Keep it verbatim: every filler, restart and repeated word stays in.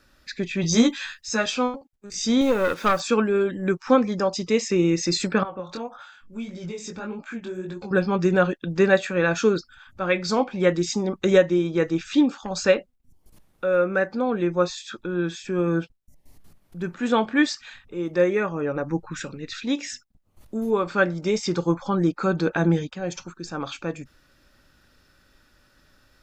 ce que tu dis, sachant aussi, euh, enfin sur le, le point de l'identité, c'est c'est super important. Oui, l'idée c'est pas non plus de, de complètement déna- dénaturer la chose. Par exemple, il y a des ciné- il y a des il y a des films français. Euh, maintenant, on les voit su- euh, sur- de plus en plus, et d'ailleurs, il y en a beaucoup sur Netflix. Où, euh, enfin, l'idée c'est de reprendre les codes américains, et je trouve que ça marche pas du tout.